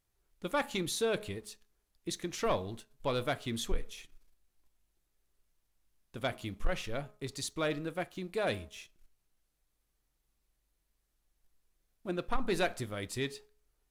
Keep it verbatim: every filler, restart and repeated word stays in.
The vacuum circuit is controlled by the vacuum switch. The vacuum pressure is displayed in the vacuum gauge. When the pump is activated,